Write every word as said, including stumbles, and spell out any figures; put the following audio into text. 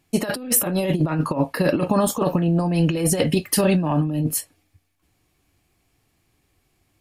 I visitatori stranieri di Bangkok lo conoscono con il nome inglese Victory Monument.